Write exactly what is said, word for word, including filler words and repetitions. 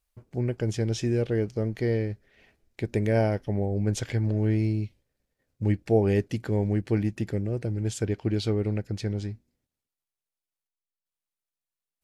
una canción así de reggaetón que, que tenga como un mensaje muy, muy poético, muy político, ¿no? También estaría curioso ver una canción así.